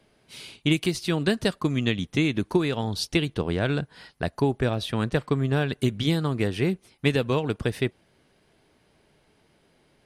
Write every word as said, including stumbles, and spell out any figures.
Il est question d'intercommunalité et de cohérence territoriale. La coopération intercommunale est bien engagée, mais d'abord le préfet